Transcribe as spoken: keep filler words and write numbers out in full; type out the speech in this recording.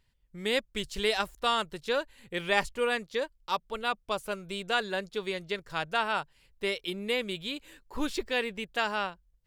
में पिछले हफ्तांत च रैस्टोरैंट च अपना पसंदीदा लंच व्यंजन खाद्धा हा ते इ'न्नै मिगी खुश करी दित्ता हा।